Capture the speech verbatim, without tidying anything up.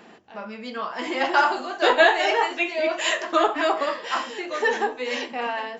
but maybe not ya I'll go to a buffet still no no I'll still go to buffet